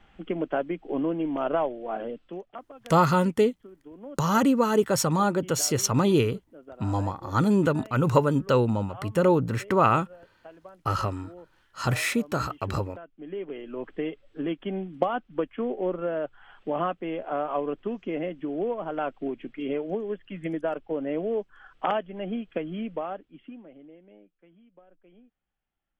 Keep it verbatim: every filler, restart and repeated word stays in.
के मुताबिक उन्होंने मारा हुआ है। तो ताहान्ते पारिवारिकसमागतस्य समये मम आनन्दम् अनुभवन्तौ मम पितरौ दृष्ट्वा अहं हर्षितः अभवम्। मिले हुए लोग थे, लेकिन बात बच्चों और वहाँ पे औरतों के हैं जो वो हलाक हो चुकी है, वो उसकी जिम्मेदार कौन है? वो आज नहीं कई बार इसी महीने में कई बार कहीं